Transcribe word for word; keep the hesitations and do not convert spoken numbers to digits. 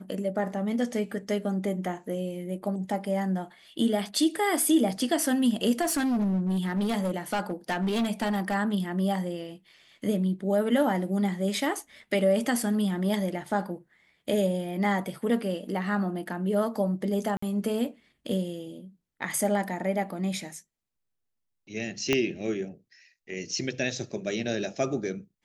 el departamento estoy, estoy contenta de, de cómo está quedando. Y las chicas, sí, las chicas son mis, estas son mis amigas de la facu. También están acá mis amigas de, de mi pueblo, algunas de ellas, pero estas son mis amigas de la facu. Eh, nada, te juro que las amo, me cambió completamente eh, hacer la carrera con ellas. Bien, sí, obvio. Eh, siempre están esos compañeros de la facu que